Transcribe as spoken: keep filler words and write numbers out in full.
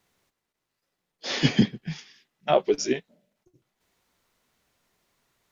Ah, pues sí.